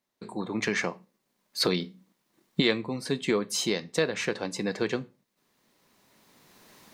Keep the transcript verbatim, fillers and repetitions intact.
股东之手，所以艺人公司具有潜在的社团性的特征。